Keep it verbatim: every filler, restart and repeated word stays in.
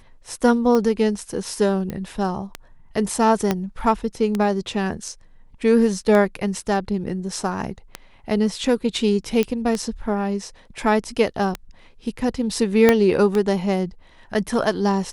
stumbled against a stone and fell, and Sazan, profiting by the chance, drew his dirk and stabbed him in the side, and as Chokichi, taken by surprise, tried to get up, he cut him severely over the head, until at last